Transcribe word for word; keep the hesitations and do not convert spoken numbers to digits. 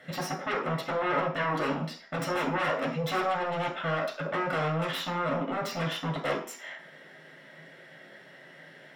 and to support them to be more emboldened and to make work that can genuinely be part of ongoing national and international debates